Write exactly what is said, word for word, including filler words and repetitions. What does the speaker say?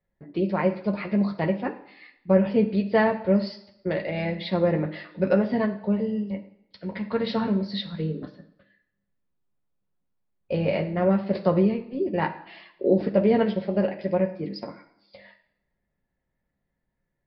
اتغديت وعايزه اطلب حاجه مختلفه، بروح للبيتزا بروست م- آه، شاورما. وبيبقى مثلا كل ممكن كل شهر ونص، شهرين مثلا. آه، انما في الطبيعي لا. وفي الطبيعي انا مش بفضل الاكل بره كتير بصراحه.